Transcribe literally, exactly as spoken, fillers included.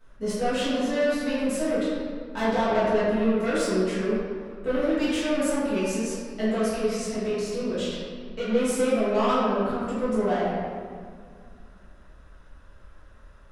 This notion deserves to be considered. I doubt whether that be universally true, but it could be true in some cases, and those cases can be distinguished. It may save a long and uncomfortable delay.